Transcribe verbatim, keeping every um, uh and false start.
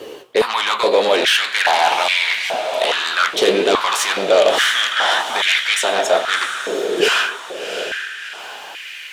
Es muy loco como el Joker agarró el ochenta por ciento de las cosas de esa película.